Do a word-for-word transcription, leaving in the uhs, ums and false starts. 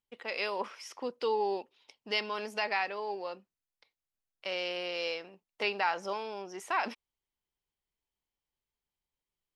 Eu escuto Demônios da Garoa, é, Trem das Onze, sabe?